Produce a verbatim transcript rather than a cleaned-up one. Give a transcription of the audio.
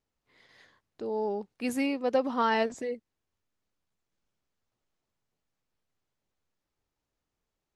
तो किसी मतलब हाँ ऐसे।